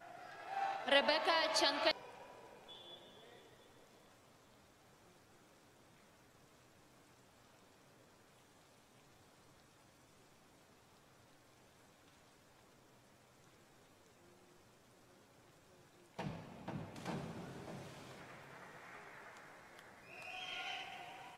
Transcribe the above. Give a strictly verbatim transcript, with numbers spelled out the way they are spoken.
Rebecca Chanka.